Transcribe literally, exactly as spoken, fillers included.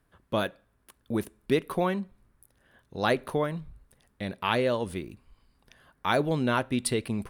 But with Bitcoin, Litecoin, and I L V, I will not be taking